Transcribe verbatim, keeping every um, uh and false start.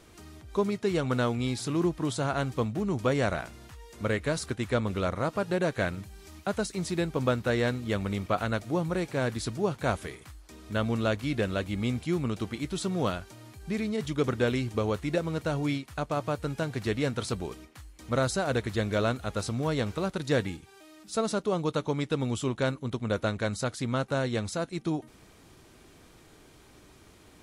Komite yang menaungi seluruh perusahaan pembunuh bayaran. Mereka seketika menggelar rapat dadakan atas insiden pembantaian yang menimpa anak buah mereka di sebuah kafe. Namun lagi dan lagi Min Kyu menutupi itu semua. Dirinya juga berdalih bahwa tidak mengetahui apa-apa tentang kejadian tersebut. Merasa ada kejanggalan atas semua yang telah terjadi. Salah satu anggota komite mengusulkan untuk mendatangkan saksi mata yang saat itu